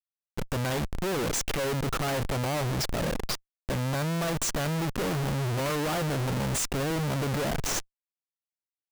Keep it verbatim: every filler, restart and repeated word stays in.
But the night fearless carried the cry from all his fellows, that none might stand before him, nor rival him in skill nor address.